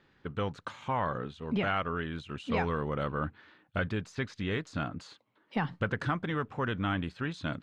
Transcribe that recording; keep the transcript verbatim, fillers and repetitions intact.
that builds cars or yeah. batteries or solar yeah. or whatever, uh, did sixty-eight cents. Yeah. But the company reported ninety-three cents.